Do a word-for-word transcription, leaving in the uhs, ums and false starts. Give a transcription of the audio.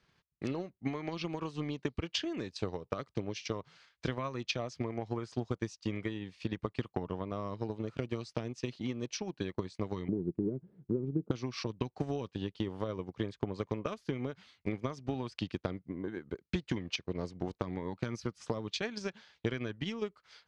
Ну, ми можемо розуміти причини цього, так? Тому що тривалий час ми могли слухати Стінга і Філіпа Кіркорова на головних радіостанціях і не чути якоїсь нової музики. Я завжди кажу, що до квот, які ввели в українському законодавстві, ми, в нас було скільки там, Пітюнчик у нас був, там Кен Святослав Чельзи, Ірина Білик,